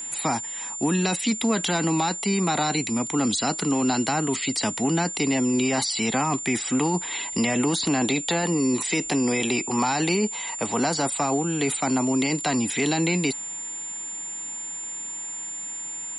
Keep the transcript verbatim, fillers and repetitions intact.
Fa olona fito atrano maty marary dimampolo amby zato no nandalo fitsaboana teny amin'ny Azera Ampeflo ny aloha sy nandritra ny fetin'ny Noely omaly. Voalaza fa olona efa namono eny tany ivelany ny